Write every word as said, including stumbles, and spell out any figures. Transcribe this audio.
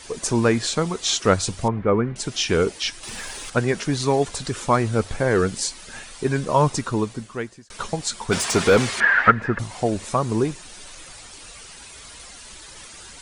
but to lay so much stress upon going to church, and yet resolved to defy her parents in an article of the greatest consequence to them and to the whole family.